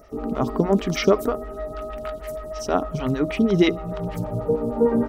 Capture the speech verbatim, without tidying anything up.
Alors comment tu le chopes? Ça, j'en ai aucune idée.